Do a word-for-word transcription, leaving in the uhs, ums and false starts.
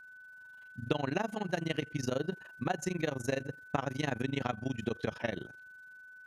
Dans l'avant-dernier épisode, Mazinger Z parvient à venir à bout du Docteur Hell.